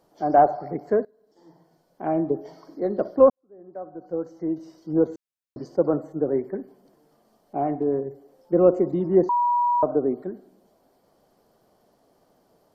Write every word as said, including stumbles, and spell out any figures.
and as predicted. And end up close to the end of the third stage, we were seeing disturbance in the vehicle, and uh, there was a deviation of the vehicle.